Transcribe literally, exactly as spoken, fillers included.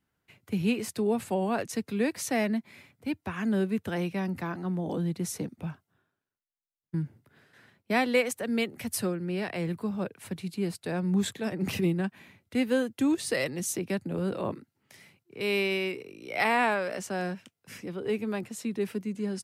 Det helt store forhold til gløgg, Sanne, det er bare noget, vi drikker en gang om året i december. Hmm. Jeg har læst, at mænd kan tåle mere alkohol, fordi de har større muskler end kvinder. Det ved du, Sanne, sikkert noget om. Øh, ja, altså, jeg ved ikke, man kan sige det, fordi de har